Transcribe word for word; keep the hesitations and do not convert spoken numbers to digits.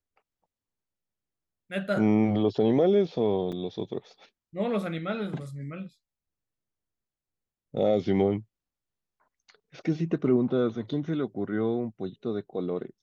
Neta. Mm, ¿los animales o los otros? No, los animales, los animales. Ah, Simón. Es que si te preguntas, ¿a quién se le ocurrió un pollito de colores?